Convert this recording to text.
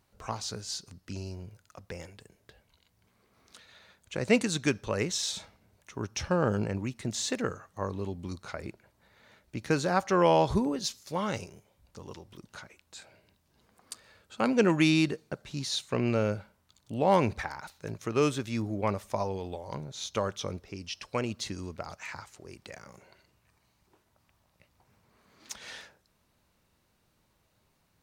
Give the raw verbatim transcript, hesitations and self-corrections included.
process of being abandoned, which I think is a good place to return and reconsider our little blue kite, because after all, who is flying the little blue kite? So I'm going to read a piece from the Long Path, and for those of you who want to follow along, it starts on page twenty-two, about halfway down.